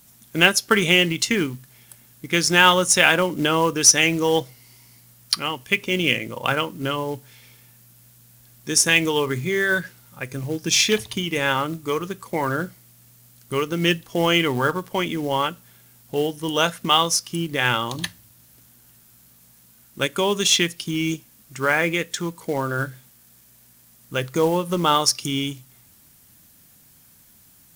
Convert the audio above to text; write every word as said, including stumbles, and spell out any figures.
And that's pretty handy too, because now let's say I don't know this angle. I'll pick any angle. I don't know this angle over here. I can hold the shift key down, go to the corner, go to the midpoint or wherever point you want, hold the left mouse key down, let go of the shift key, drag it to a corner, let go of the mouse key,